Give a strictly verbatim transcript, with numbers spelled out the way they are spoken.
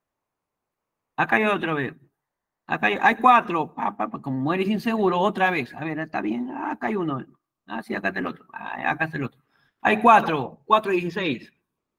Acá hay otro, a ver. Acá hay, hay cuatro. Pa, pa, pa, como mueres inseguro, otra vez. A ver, está bien. Acá hay uno. Ah, sí, acá está el otro. Ah, acá está el otro. Hay cuatro. Cuatro y dieciséis.